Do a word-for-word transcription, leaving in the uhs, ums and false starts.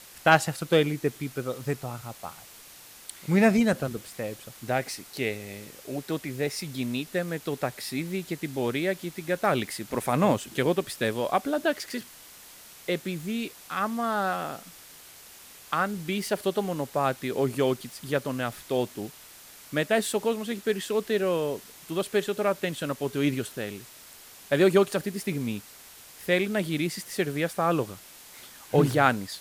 φτάσει σε αυτό το elite επίπεδο, δεν το αγαπάει. Μου είναι αδύνατο να το πιστέψω. Εντάξει, και ούτε ότι δεν συγκινείται με το ταξίδι και την πορεία και την κατάληξη. Προφανώς, και εγώ το πιστεύω. Απλά εντάξει, ξέρεις, επειδή άμα αν μπει σε αυτό το μονοπάτι ο Γιόκιτς για τον εαυτό του, μετά ίσως ο κόσμος έχει περισσότερο, του δώσει περισσότερο attention από ό,τι ο ίδιος θέλει. Δηλαδή ο Γιόκιτς αυτή τη στιγμή θέλει να γυρίσει στη Σερβία στα άλογα. Ο Γιάννης